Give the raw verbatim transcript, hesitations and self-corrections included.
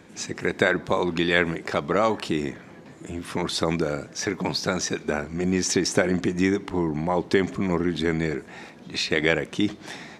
secretário Paulo Guilherme Cabral, que, em função da circunstância da ministra estar impedida por mau tempo no Rio de Janeiro de chegar aqui,